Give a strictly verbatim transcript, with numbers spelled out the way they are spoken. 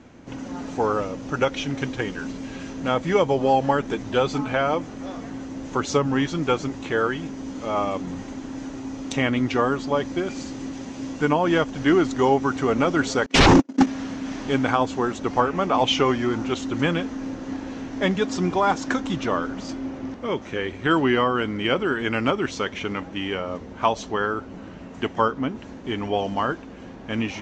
for uh, production containers. Now if you have a Walmart that doesn't have, for some reason doesn't carry um, canning jars like this, then all you have to do is go over to another section in the housewares department, I'll show you in just a minute, and get some glass cookie jars. Okay, here we are in the other in another section of the uh, houseware department in Walmart, and as you